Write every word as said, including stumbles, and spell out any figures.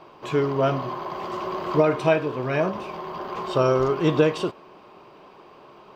to um, rotate it around, so index it.